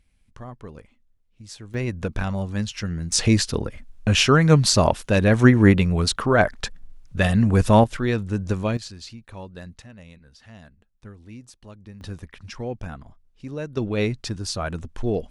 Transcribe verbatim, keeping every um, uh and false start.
properly. He surveyed the panel of instruments hastily, assuring himself that every reading was correct. Then, with all three of the devices he called antennae in his hand, their leads plugged into the control panel, he led the way to the side of the pool.